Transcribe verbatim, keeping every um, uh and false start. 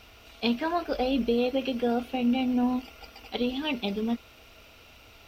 އެކަމަކު އެއީ ބޭބެގެ ގާރލްފްރެންޑެއް ނޫން ރީޙާން އެދުމަށް